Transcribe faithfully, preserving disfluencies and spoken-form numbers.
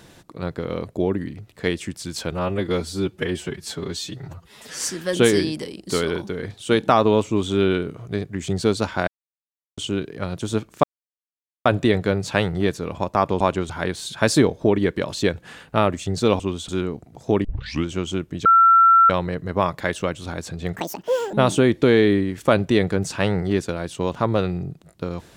那个国旅可以去支撑，它那个是北水车薪嘛，十分之一的营收。对对对，所以大多数是旅行社是还就是呃就是饭饭店跟餐饮业者的话，大多的话就是还是还是有获利的表现。那旅行社的话就是获利就是比较比较没没办法开出来，就是还呈现亏损。那所以对饭店跟餐饮业者来说，他们的